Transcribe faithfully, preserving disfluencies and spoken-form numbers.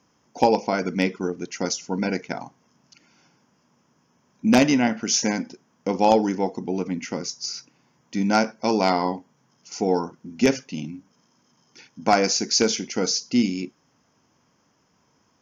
qualify the maker of the trust for Medi-Cal. ninety-nine percent of all revocable living trusts do not allow for gifting by a successor trustee